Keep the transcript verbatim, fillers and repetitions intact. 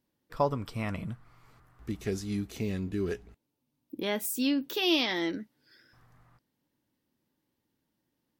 Call them canning. Because you can do it. Yes, you can.